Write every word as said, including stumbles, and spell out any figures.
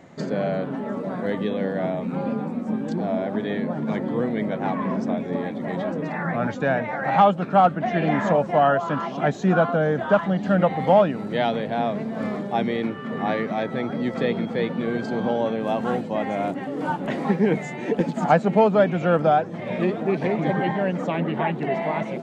Just uh, regular, um, uh, everyday, like grooming that happens inside the education system. I understand. How's the crowd been treating you so far? Since I see that they've definitely turned up the volume. Yeah, they have. I mean, I, I think you've taken fake news to a whole other level, but uh, it's, it's I suppose I deserve that. The, the hate and ignorance sign behind you is classic.